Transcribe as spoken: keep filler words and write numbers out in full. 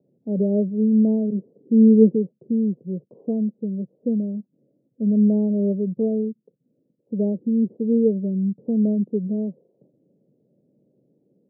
At every mouth he with his teeth was crunching a sinner in the manner of a brake, so that he three of them tormented thus.